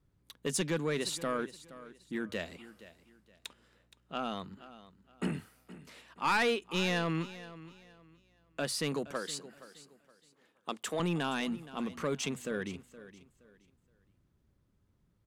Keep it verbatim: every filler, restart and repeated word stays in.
It's a good way to start your day. Um, I am a single person. I'm twenty-nine. I'm approaching thirty.